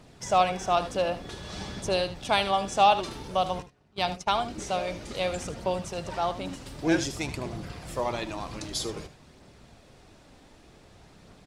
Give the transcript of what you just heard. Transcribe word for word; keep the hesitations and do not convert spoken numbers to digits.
Exciting side to to train alongside, a lot of young talent, so yeah, we look forward to developing. What did you think on Friday night when you sort of